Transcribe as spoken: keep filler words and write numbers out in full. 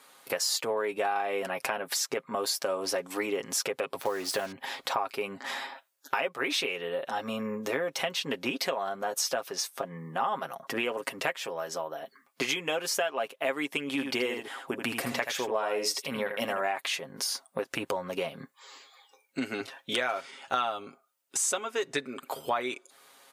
like a story guy, and I kind of skip most those. I'd read it and skip it before he's done talking. I appreciated it. I mean, their attention to detail on that stuff is phenomenal, to be able to contextualize all that. Did you notice that, like, everything you, you did would, would be contextualized in your interactions with people in the game? Mm-hmm. Yeah. Um, some of it didn't quite